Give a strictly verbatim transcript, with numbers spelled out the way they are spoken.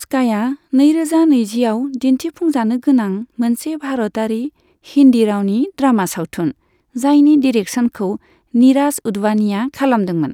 स्काइआ नैरोजा नैजिआव दिन्थिफुंजानो गोनां मोनसे भारतारि हिन्दी रावनि ड्रामा सावथुन, जायनि डिरेक्सनखौ नीराज उधवानीया खालामदोंमोन।